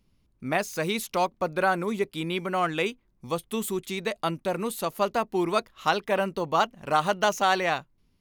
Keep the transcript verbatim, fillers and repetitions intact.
ਮੈਂ ਸਹੀ ਸਟਾਕ ਪੱਧਰਾਂ ਨੂੰ ਯਕੀਨੀ ਬਣਾਉਣ ਲਈ ਵਸਤੂ ਸੂਚੀ ਦੇ ਅੰਤਰ ਨੂੰ ਸਫ਼ਲਤਾਪੂਰਵਕ ਹੱਲ ਕਰਨ ਤੋਂ ਬਾਅਦ ਰਾਹਤ ਦਾ ਸਾਹ ਲਿਆ।